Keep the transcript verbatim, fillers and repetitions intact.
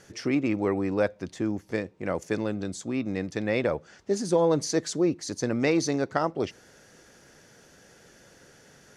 treaty where we let the two, you know, Finland and Sweden into NATO. This is all in six weeks. It's an amazing accomplishment.